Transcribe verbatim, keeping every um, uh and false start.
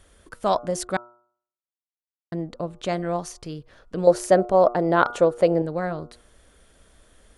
thought this grand of generosity the most simple and natural thing in the world.